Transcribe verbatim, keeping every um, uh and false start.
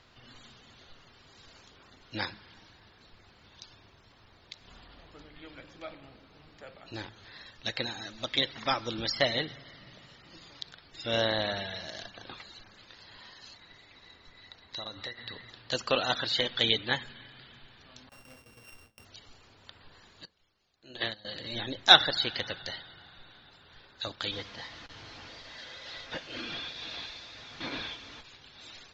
Nah. نعم لكن بقيت بعض المسائل فترددت. تذكر آخر شيء قيدناه يعني آخر شيء كتبته أو قيدته.